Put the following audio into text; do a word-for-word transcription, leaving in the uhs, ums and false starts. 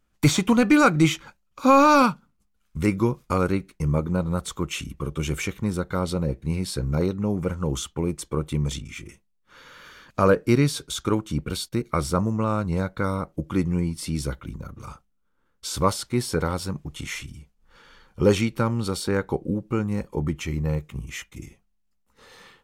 Ty jsi tu nebyla, když... Ah! Viggo, Alrik i Magnar nadskočí, protože všechny zakázané knihy se najednou vrhnou z polic proti mříži. Ale Iris skroutí prsty a zamumlá nějaká uklidňující zaklínadla. Svazky se rázem utiší. Leží tam zase jako úplně obyčejné knížky.